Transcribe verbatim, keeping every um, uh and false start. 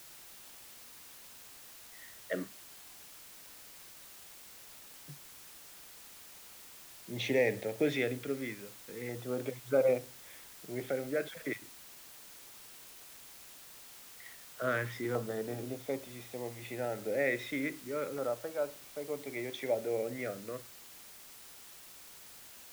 In Cilento, così all'improvviso. E ti vuoi organizzare, vuoi fare un viaggio qui? Ah sì, va bene, in effetti ci stiamo avvicinando. Eh sì, io- allora fai, caso- fai conto che io ci vado ogni anno